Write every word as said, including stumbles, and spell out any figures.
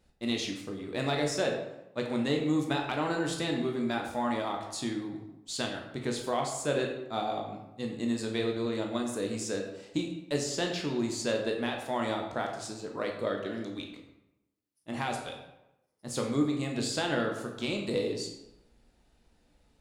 an issue for you. And like I said, like when they move Matt, I don't understand moving Matt Farniok to center, because Frost said it um, in, in his availability on Wednesday. He said, he essentially said that Matt Farniok practices at right guard during the week and has been. And so moving him to center for game days,